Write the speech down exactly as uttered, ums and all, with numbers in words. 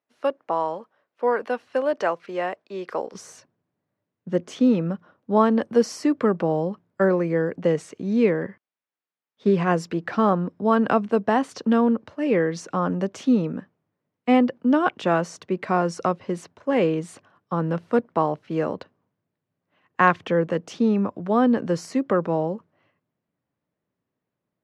football for the Philadelphia Eagles. The team won the Super Bowl earlier this year. He has become one of the best-known players on the team, and not just because of his plays on the football field. After the team won the Super Bowl,